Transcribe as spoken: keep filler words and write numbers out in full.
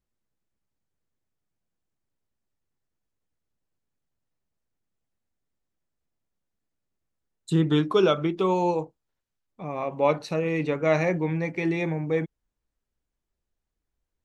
जी बिल्कुल, अभी तो आ, बहुत सारी जगह है घूमने के लिए मुंबई में।